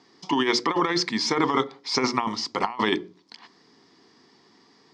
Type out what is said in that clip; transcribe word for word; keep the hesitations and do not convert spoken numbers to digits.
Tu je zpravodajský server Seznam Zprávy.